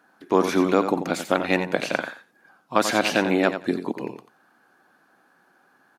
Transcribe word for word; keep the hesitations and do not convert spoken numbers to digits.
bod rhywle o gwmpas fan hyn bellach, os allan ni helpu o gwbl.